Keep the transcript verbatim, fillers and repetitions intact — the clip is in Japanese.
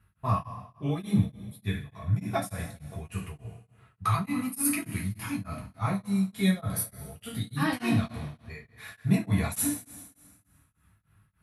まあ、こういうのに来てるのが、目が最近こうちょっとこう画面見続けると痛いなと思って、アイティー 系なんですけど、ちょっと痛いなと思って、目を休